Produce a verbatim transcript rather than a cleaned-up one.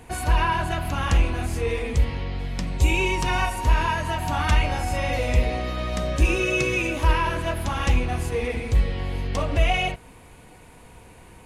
Has a final say. Jesus has a final say. He has a final say.